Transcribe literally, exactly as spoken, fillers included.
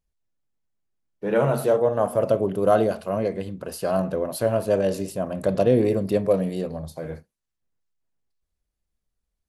Pero es una ciudad con una oferta cultural y gastronómica que es impresionante. Buenos Aires es una ciudad bellísima. Me encantaría vivir un tiempo de mi vida en Buenos Aires.